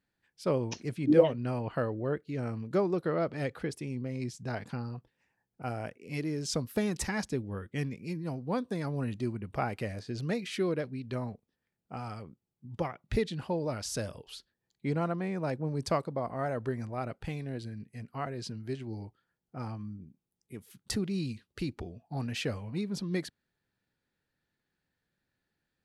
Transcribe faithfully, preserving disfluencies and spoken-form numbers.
So if you don't yes. know her work, um, go look her up at Christine Mays dot com. Uh, it is some fantastic work. And, you know, one thing I wanted to do with the podcast is make sure that we don't uh, pigeonhole ourselves. You know what I mean? Like when we talk about art, I bring a lot of painters and, and artists and visual um, if two D people on the show, even some mixed